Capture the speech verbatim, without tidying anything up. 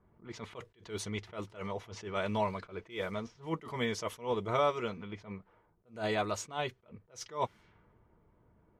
liksom fyrtio tusen mittfältare med offensiva enorma kvaliteter. Men så fort du kommer in i straffområdet behöver du liksom den där jävla snipen. Det ska